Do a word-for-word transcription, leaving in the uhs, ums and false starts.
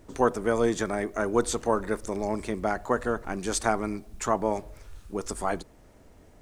support the village, and I, I would support it if the loan came back quicker. I'm just having trouble with the five.